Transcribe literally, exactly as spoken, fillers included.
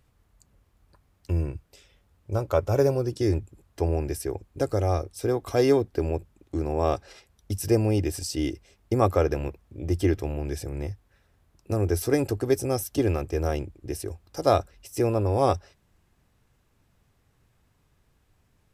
うん。なんか誰でもできると思うんですよ。だからそれを変えようって思うのはいつでもいいですし、今からでもできると思うんですよね。なのでそれに特別なスキルなんてないんですよ。ただ必要なのは